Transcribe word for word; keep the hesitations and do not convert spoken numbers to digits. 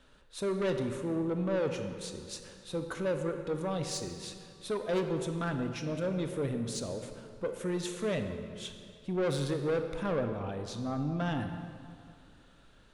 so ready for all emergencies, so clever at devices, so able to manage not only for himself, but for his friends. He was, as it were, paralysed and unmanned.